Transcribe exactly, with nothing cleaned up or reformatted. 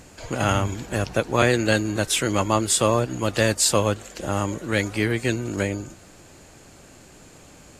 um, out that way, and then that's through my mum's side. My dad's side, um, around Girrigan, around